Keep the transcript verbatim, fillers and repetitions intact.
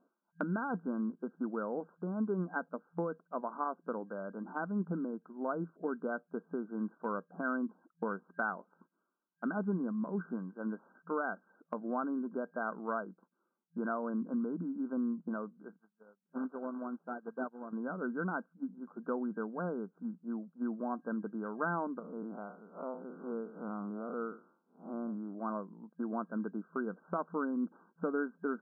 Imagine, if you will, standing at the foot of a hospital bed and having to make life or death decisions for a parent or a spouse. Imagine the emotions and the stress of wanting to get that right, you know, and, and maybe even, you know, the, the angel on one side, the devil on the other. You're not, you, you could go either way. If you, you, you want them to be around, uh, uh, and you want to, you want them to be free of suffering. So there's, there's